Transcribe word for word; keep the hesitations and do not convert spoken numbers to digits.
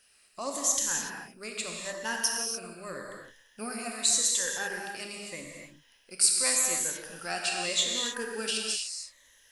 All this time, Rachel had not spoken a word, nor had her sister uttered anything expressive of congratulation or good wishes.